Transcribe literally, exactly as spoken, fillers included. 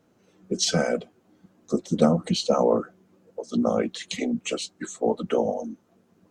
It said that the darkest hour of the night came just before the dawn.